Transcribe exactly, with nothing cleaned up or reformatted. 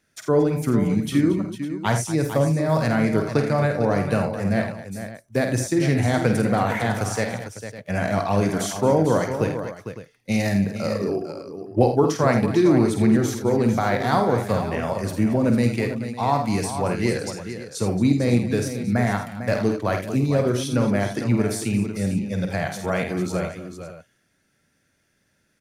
scrolling through YouTube, I see a thumbnail and I either click on it or I don't. And that that decision happens in about a half a second. And I, I'll either scroll or I click. And uh, what we're trying to do is when you're scrolling by our thumbnail is we want to make it obvious what it is. So we made this map that looked like any other snow map that you would have seen in, in the past, right? It was a...